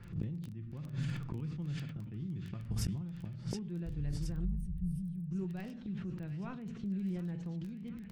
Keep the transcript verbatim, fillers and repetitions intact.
urbaine qui déploie correspondent à certains pays, mais pas forcément à la France. Au-delà de la gouvernance, c'est une vision globale qu'il faut avoir, estime Liliana Tanguy, députée.